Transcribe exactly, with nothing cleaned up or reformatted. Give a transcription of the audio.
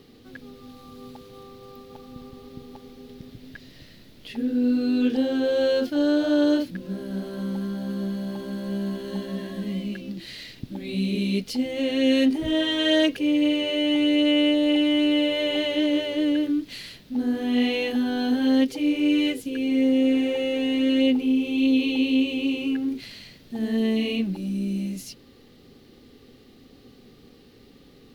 True love of mine, return again. My heart is yearning, I miss you.